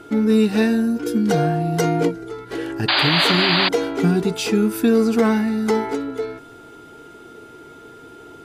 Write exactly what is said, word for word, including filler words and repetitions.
Only here tonight. I can't say, but it sure feels right.